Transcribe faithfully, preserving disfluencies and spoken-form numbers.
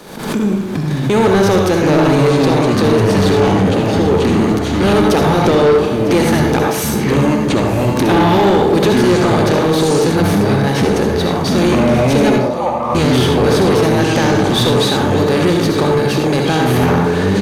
因为我那时候真的很严重，就是蜘蛛网就破裂，然后讲话都颠三倒四，然后我就直接跟我教授说，我真的符合那些症状，所以现在我念书，可是我现在大脑受伤，我的认知功能是没办法